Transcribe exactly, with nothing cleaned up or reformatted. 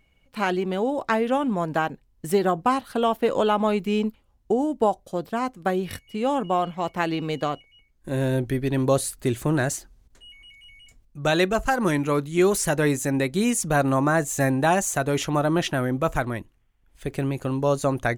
تعلیم او ایران ماندند، زیرا برخلاف علمای دین او با قدرت و اختیار به آنها تعلیم میداد. ببینیم باز تلفن است. بله بفرمایین، رادیو صدای زندگی است، برنامه زنده است، صدای شما را میشنویم، بفرمایین. فکر میکنم باز هم تک